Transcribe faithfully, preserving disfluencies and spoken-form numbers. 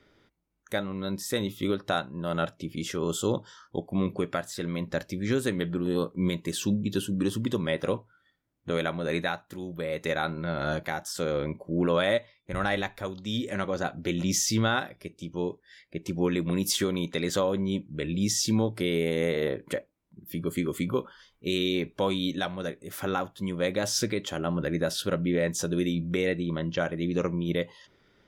che hanno un sistema di difficoltà non artificioso o comunque parzialmente artificioso, e mi è venuto in mente subito subito subito Metro, dove la modalità true veteran cazzo in culo è che non hai l'H U D, è una cosa bellissima, che tipo che tipo le munizioni te le sogni, bellissimo, che cioè figo figo figo. E poi la modalità Fallout New Vegas, che c'ha la modalità sopravvivenza dove devi bere, devi mangiare, devi dormire,